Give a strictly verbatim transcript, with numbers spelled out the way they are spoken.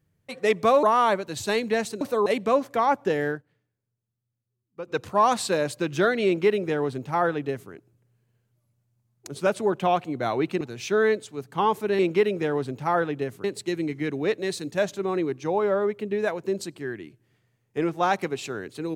They both arrive at the same destination. They both got there, but the process, the journey in getting there was entirely different. And so that's what we're talking about. We can, with assurance, with confidence, and getting there was entirely different. It's giving a good witness and testimony with joy, or we can do that with insecurity and with lack of assurance. And